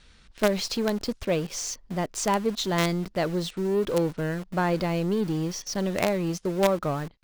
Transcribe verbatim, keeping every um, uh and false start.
First he went to Thrace, that savage land that was ruled over by Diomedes, son of Ares, the war god.